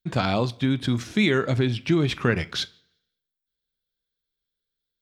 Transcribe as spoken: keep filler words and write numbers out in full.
Gentiles due to fear of his Jewish critics.